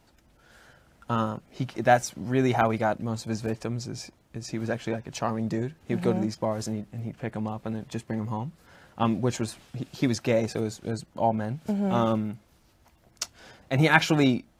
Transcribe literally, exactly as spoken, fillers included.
Um, he that's really how he got most of his victims. Is is he was actually like a charming dude. He would mm-hmm. go to these bars and he and he'd pick them up and then just bring them home. Um, which was he, he was gay, so it was, it was all men. Mm-hmm. Um, and he actually